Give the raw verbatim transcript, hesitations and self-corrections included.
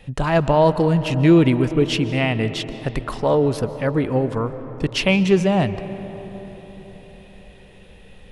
The diabolical ingenuity with which he managed, at the close of every over, to change his end.